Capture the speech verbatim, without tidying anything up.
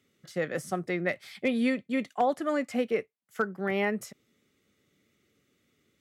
is something that I mean, you you'd ultimately take it for granted